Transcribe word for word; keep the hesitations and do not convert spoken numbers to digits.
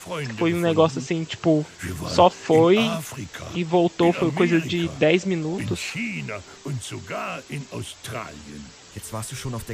foi um negócio assim, tipo, só foi e voltou, foi coisa de dez minutos. Jetzt warst du schon auf der